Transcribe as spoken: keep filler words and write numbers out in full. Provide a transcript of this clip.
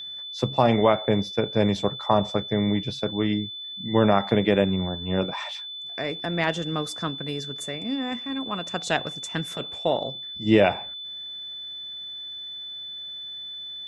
supplying weapons to, to any sort of conflict. And we just said, we, we're not going to get anywhere near that. I imagine most companies would say, eh, I don't want to touch that with a ten-foot pole. Yeah.